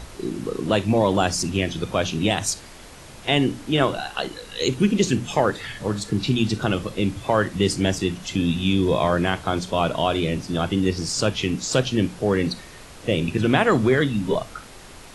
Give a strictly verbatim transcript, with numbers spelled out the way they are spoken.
like more or less he answered the question, yes. And, you know, if we could just impart or just continue to kind of impart this message to you, our NatCon Squad audience, you know, I think this is such an, such an important thing, because no matter where you look,